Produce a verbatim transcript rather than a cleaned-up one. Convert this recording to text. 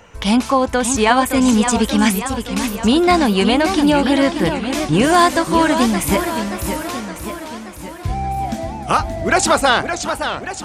健康と幸せに導きます。みんなの夢の企業グループ、ニューアートホールディングス。あ、浦島さん、浦島さん